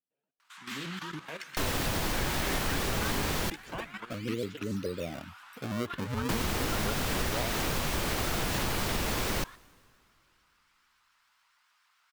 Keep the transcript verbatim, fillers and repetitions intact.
A little dwindle down.